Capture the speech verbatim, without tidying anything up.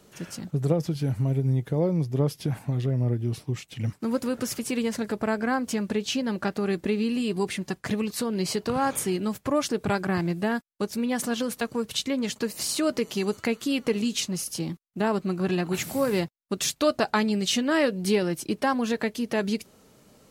Здравствуйте. Здравствуйте, Марина Николаевна. Здравствуйте, уважаемые радиослушатели. Ну вот вы посвятили несколько программ тем причинам, которые привели, в общем-то, к революционной ситуации. Но в прошлой программе, да, вот у меня сложилось такое впечатление, что все-таки вот какие-то личности, да, вот мы говорили о Гучкове, вот что-то они начинают делать, и там уже какие-то объективные